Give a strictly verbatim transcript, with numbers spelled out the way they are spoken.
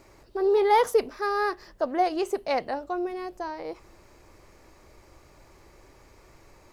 มันมีเลขสิบห้ากับเลขยี่สิบเอ็ดแล้วก็ไม่แน่ใจ